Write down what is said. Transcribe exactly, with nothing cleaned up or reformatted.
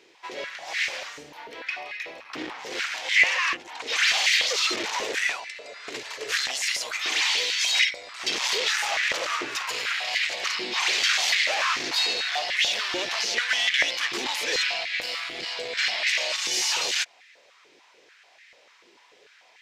私を射抜いて殺せ。